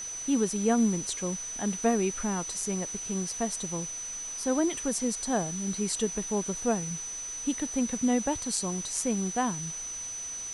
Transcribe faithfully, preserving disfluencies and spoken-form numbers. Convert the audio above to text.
He was a young minstrel, and very proud to sing at the king's festival, so when it was his turn and he stood before the throne, he could think of no better song to sing than